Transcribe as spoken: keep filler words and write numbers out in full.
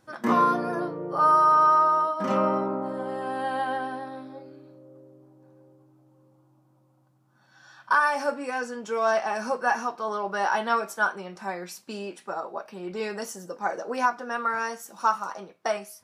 an honorable man. I hope you guys enjoy. I hope that helped a little bit. I know it's not in the entire speech, but what can you do? This is the part that we have to memorize, so haha in your face.